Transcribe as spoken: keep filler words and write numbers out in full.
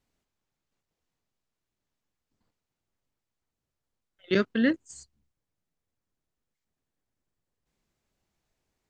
هليوبوليس.